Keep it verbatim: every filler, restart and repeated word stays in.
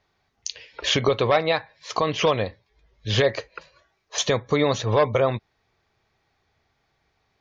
Przygotowania skończone, rzekł, wstępując w obręb